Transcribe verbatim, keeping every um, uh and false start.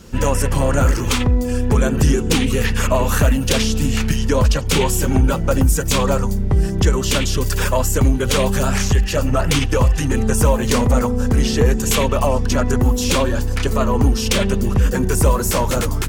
داز پاره رو بلندی بوی آخرین گشتی بیدار کرد تو آسمون اولین ستاره رو که روشن شد آسمون لاغر یکم معنی داد این انتظار یاور رو ریشه اعتصاب آب کرده بود شاید که فراموش کرده بود انتظار ساغر رو